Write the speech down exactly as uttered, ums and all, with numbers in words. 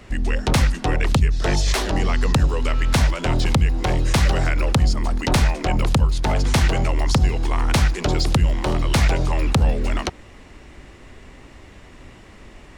Beware, everywhere the kid pace. Treat me like a mirror that be calling out your nickname. Never had no reason like we grown in the first place. Even though I'm still blind, I can just feel mine. A lighter gon' grow when I'm